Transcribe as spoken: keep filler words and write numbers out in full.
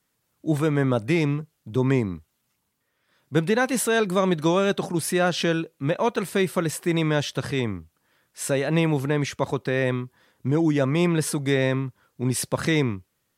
ובממדים דומים. במדינת ישראל כבר מתגוררת אוכלוסייה של מאות אלפי פלסטינים מהשטחים, סייענים ובני משפחותיהם, מאוימים לסוגיהם ונספחים